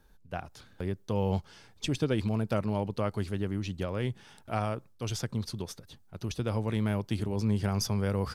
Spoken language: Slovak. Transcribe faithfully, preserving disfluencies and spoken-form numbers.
dát. Je to, či už teda ich monetárnu, alebo to, ako ich vedia využiť ďalej a to, že sa k ním chcú dostať. A tu už teda hovoríme o tých rôznych ransomwareoch,